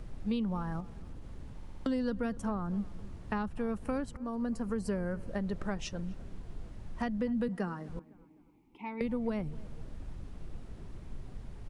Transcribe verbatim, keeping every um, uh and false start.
Meanwhile, Louis Le Breton, after a first moment of reserve and depression, had been beguiled, carried away.